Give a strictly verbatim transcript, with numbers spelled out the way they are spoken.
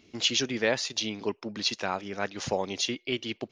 inciso diversi jingle pubblicitari radiofonici e di